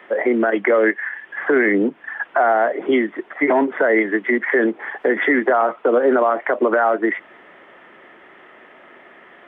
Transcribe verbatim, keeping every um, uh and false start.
that he may go soon. Uh, his fiancée is Egyptian, and she was asked in the last couple of hours if